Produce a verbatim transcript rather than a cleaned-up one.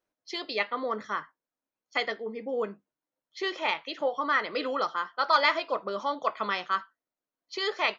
ชื่อปิยกมลค่ะชัยตระกูลพิบูลชื่อแขกที่โทรเข้ามาเนี่ยไม่รู้เหรอคะแล้วตอนแรกให้กดเบอร์ห้องกดทำไมคะชื่อแขก